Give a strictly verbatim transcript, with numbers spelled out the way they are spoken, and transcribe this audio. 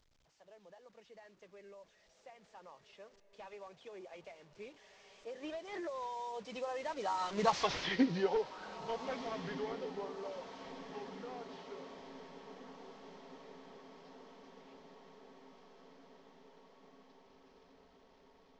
però il modello precedente, quello senza notch, che avevo anch'io ai tempi, e rivederlo, ti dico la verità, mi dà, mi dà fastidio. Ormai sono abituato con il notch.